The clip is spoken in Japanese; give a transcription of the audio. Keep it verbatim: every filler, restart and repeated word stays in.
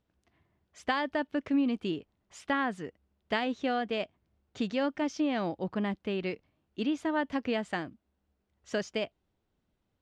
スタートアップコミュニティスターズ代表で起業家支援を行っている入澤拓也さん、そして